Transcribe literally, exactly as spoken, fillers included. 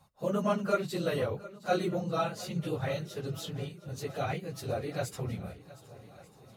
हनुमानगढ़ जिल्लायाव कालीबंगा सिन्धु हायेन सोदोमस्रिनि मोनसे गाहाय ओनसोलारि राजथावनिमोन।